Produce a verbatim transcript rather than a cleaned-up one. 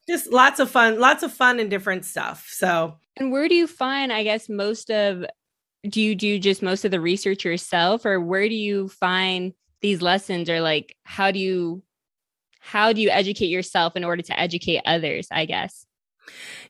just lots of fun, lots of fun and different stuff. So, and where do you find, I guess, most of, do you do just most of the research yourself, or where do you find these lessons, or like, how do you, how do you educate yourself in order to educate others, I guess?